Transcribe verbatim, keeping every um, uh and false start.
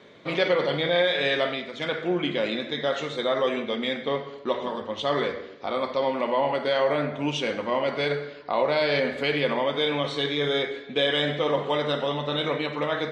Pero también eh, las administraciones públicas, y en este caso serán los ayuntamientos los corresponsables. Ahora nos, estamos, nos vamos a meter ahora en cruces, nos vamos a meter ahora en ferias, nos vamos a meter en una serie de, de eventos en los cuales podemos tener los mismos problemas que